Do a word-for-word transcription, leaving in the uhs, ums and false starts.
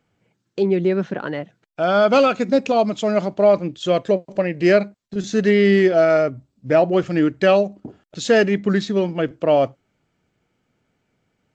en jou lewe verander? Uh, wel, ek het net klaar met Sonja gepraat en so klop aan die deur. Toe sê die uh, bellboy van die hotel, toe sê die polisie wil met my praat.